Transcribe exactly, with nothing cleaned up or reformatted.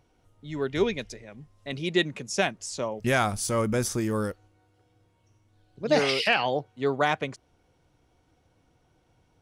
you were doing it to him, and he didn't consent. So yeah, so basically you're. What the hell? You're rapping.